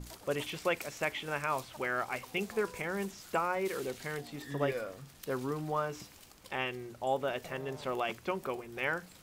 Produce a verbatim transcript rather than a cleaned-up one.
but it's just like a section of the house where I think their parents died, or their parents used to like yeah. their room was, and all the attendants are like, don't go in there.